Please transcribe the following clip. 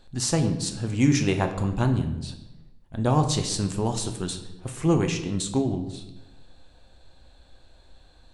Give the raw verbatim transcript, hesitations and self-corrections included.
The saints have usually had companions, and artists and philosophers have flourished in schools.